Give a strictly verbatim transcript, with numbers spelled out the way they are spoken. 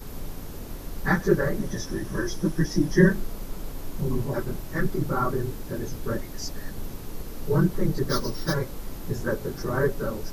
After that, you just reverse the procedure, and you have an empty bobbin that is ready to spin. One thing to double check is that the drive belt